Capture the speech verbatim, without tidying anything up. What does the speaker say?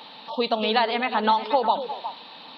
คุยตรงนี้ได้ไหมคะน้องโทรบอก